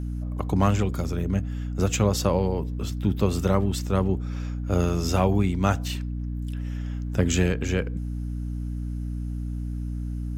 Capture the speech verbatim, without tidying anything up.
ako manželka zrejme, začala sa o túto zdravú stravu e, zaujímať. Takže že